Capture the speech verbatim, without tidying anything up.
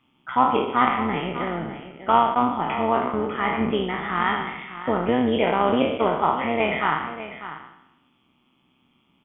ข้อผิดพลาดตรงไหนเออก็ต้องขอโทษคุณลูกค้าจริงๆนะคะส่วนเรื่องนี้เดี๋ยวเรารีบตรวจสอบให้เลยค่ะ